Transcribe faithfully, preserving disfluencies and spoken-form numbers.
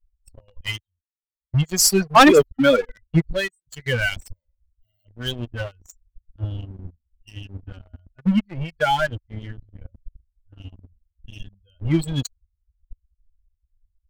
agent. He just is so familiar. He plays such a good asshole. He really does. Um, and uh, I think he, he died a few years ago. Um, and uh, he was in his